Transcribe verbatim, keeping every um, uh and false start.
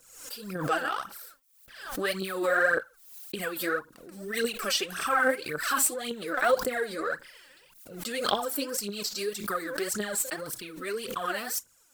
working your butt off, when you're, you know, you're really pushing hard, you're hustling, you're out there, you're doing all the things you need to do to grow your business, and let's be really honest,